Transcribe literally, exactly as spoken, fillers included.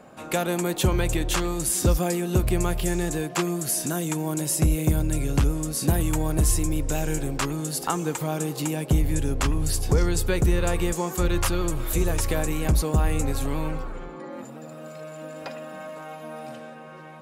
Gotta mature, make it truth. Love how you look in my Canada Goose. Now you wanna see a young nigga lose. Now you wanna see me battered and bruised. I'm the prodigy, I give you the boost. We're respected, I give one for the two. Feel like Scotty, I'm so high in this room.